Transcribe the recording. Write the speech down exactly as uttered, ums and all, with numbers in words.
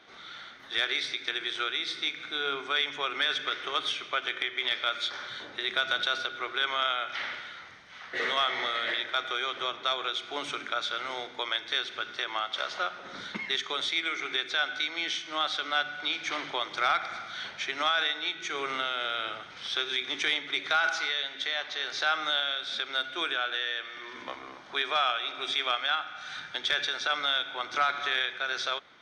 ziaristic, televizoristic, vă informez pe toți și poate că e bine că ați ridicat această problemă. Nu am ridicat-o eu, doar dau răspunsuri ca să nu comentez pe tema aceasta. Deci Consiliul Județean Timiș nu a semnat niciun contract și nu are niciun, să zic, nicio implicație în ceea ce înseamnă semnături ale cuiva, inclusiv a mea, în ceea ce înseamnă contracte care s-au